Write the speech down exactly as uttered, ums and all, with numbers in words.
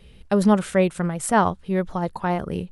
I was not afraid for myself, he replied quietly.